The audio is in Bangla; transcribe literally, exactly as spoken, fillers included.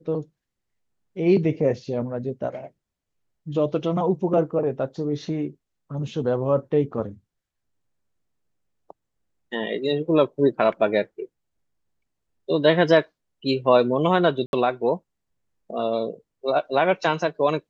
তো এই দেখে আসছি আমরা যে তারা যতটা না উপকার করে তার চেয়ে বেশি মানুষের ব্যবহারটাই করে। হ্যাঁ, এই জিনিসগুলো খুবই খারাপ লাগে আর কি। তো দেখা যাক কি হয়, মনে হয় না যুদ্ধ লাগবো। আহ লা- লাগার চান্স আর কি অনেক